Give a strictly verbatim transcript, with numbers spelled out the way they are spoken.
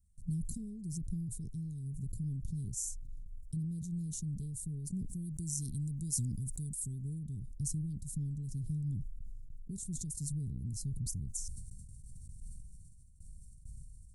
Now cold is a powerful ally of the commonplace, and imagination therefore was not very busy in the bosom of Godfrey Wardour as he went to find Letty Helmer, which was just as well in the circumstance.